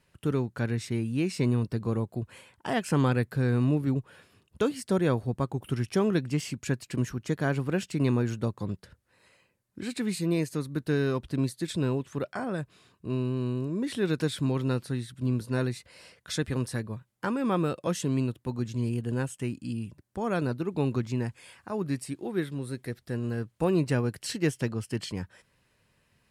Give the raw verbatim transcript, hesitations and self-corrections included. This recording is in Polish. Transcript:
który ukaże się jesienią tego roku. A jak sam Marek mówił, to historia o chłopaku, który ciągle gdzieś przed czymś ucieka, aż wreszcie nie ma już dokąd. Rzeczywiście nie jest to zbyt optymistyczny utwór, ale mm, myślę, że też można coś w nim znaleźć krzepiącego. A my mamy osiem minut po godzinie jedenastej i pora na drugą godzinę audycji Uwierz Muzykę w ten poniedziałek trzydziestego stycznia.